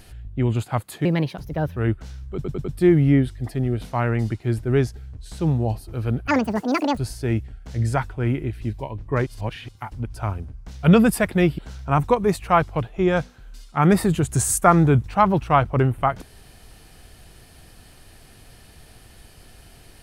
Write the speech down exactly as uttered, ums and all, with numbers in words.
you will just have too, too many shots to go through. But, but, but do use continuous firing, because there is somewhat of an element of luck, and you're not going to be able to see exactly if you've got a great shot at the time. Another technique, and I've got this tripod here, and this is just a standard travel tripod, in fact.